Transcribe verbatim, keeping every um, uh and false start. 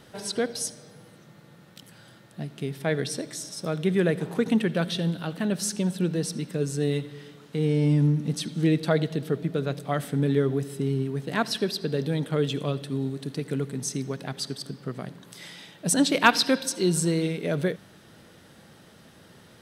scripts, like uh, five or six. So I'll give you like a quick introduction. I'll kind of skim through this because uh, um, it's really targeted for people that are familiar with the, with the app scripts, but I do encourage you all to, to take a look and see what app scripts could provide. Essentially, app scripts is a, a very